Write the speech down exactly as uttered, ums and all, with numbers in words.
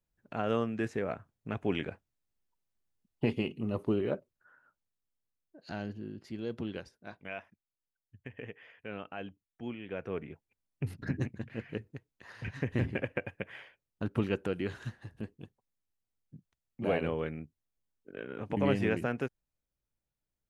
¿A dónde se va? Una pulga. Una pulga. Al cielo de pulgas. Ah. Ah, no, no, al purgatorio. Al purgatorio. Bueno, Claro. bueno, eh, tampoco me Muy bien, muy sigas bien. tanto.